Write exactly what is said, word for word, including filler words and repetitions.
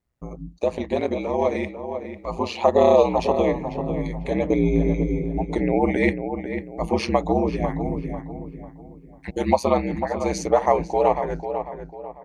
ده في الجانب اللي هو ايه، ما فيهوش حاجه نشاطيه. الجانب اللي ممكن نقول ايه، ما فيهوش مجهود يعني، غير مثلا حاجات زي السباحه والكوره والحاجات دي.